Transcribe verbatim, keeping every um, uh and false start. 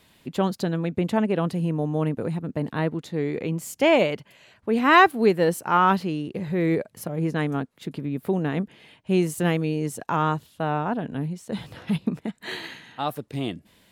Johnston, and we've been trying to get onto him all morning, but we haven't been able to. Instead, we have with us Artie, who, sorry, his name, I should give you your full name. His name is Arthur, I don't know his surname. Arthur Penn.